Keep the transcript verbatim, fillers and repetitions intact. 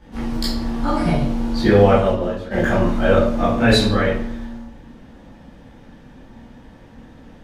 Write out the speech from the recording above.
Okay. See the water level lights are going to come right up, up nice and bright.